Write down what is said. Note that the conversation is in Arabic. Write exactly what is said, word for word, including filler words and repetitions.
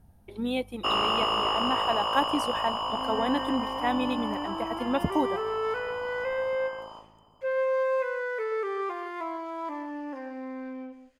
علمية إلي هي أن حلقات زحل مكونة بالكامل من الأمتعة المفقودة.